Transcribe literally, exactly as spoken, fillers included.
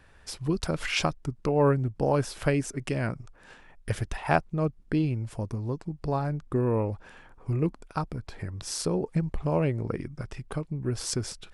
would have shut the door in the boy's face again, if it had not been for the little blind girl who looked up at him so imploringly that he couldn't resist.